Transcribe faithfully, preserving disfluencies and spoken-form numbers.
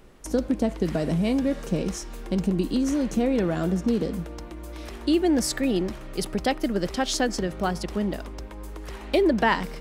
Still protected by the hand grip case and can be easily carried around as needed. Even the screen is protected with a touch-sensitive plastic window. In the back,